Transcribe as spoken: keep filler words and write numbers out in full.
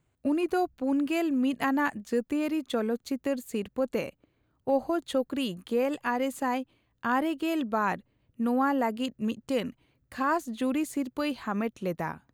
ᱩᱱᱤ ᱫᱚ ᱯᱩᱱᱜᱮᱞ ᱢᱤᱛ ᱟᱱᱟᱜ ᱡᱟᱹᱛᱤᱭᱟᱹᱨᱤ ᱪᱚᱞᱚᱛᱪᱤᱛᱟᱹᱨ ᱥᱤᱨᱯᱟᱹ ᱛᱮ ᱳᱦ ᱪᱷᱳᱠᱨᱤ ᱜᱮᱞ ᱟᱨᱮ ᱥᱟᱭ ᱟᱨᱮ ᱜᱮᱞ ᱵᱟᱨ ᱱᱚᱣᱟ ᱞᱟᱹᱜᱤᱫ ᱢᱤᱫᱴᱟᱝ ᱠᱷᱟᱥ ᱡᱩᱨᱤ ᱥᱤᱨᱯᱟᱹᱭ ᱦᱟᱢᱮᱴ ᱞᱮᱫᱟ ᱾